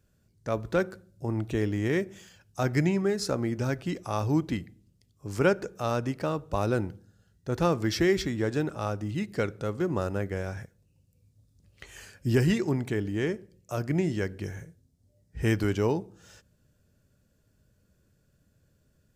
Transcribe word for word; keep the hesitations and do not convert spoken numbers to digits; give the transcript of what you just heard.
तब तक उनके लिए अग्नि में समीधा की आहुति, व्रत आदि का पालन तथा विशेष यजन आदि ही कर्तव्य माना गया है। यही उनके लिए अग्नि यज्ञ है। हे द्विजो,